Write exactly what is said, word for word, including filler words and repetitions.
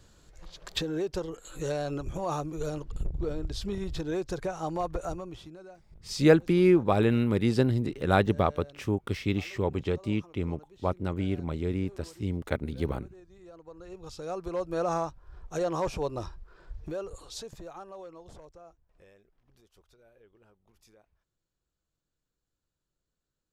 generator muxuu ahaa dhismihii generatorka ama ama mashiinada سی ایل پی والٮ۪ن مریضن ہٕنٛدِ علاجہٕ باپتھ چھُ کٔشیٖرِ شعبہٕ جٲتی ٹیمُک واتناویر معیٲری تسلیٖم کرنہٕ یِوان. sagaal bilood meelaha ayaan hawsh wadnaa meel si fiicanna way noogu socotaa.